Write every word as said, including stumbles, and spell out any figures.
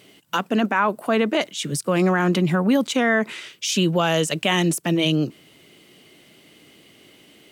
up and about quite a bit. She was going around in her wheelchair. She was, again, spending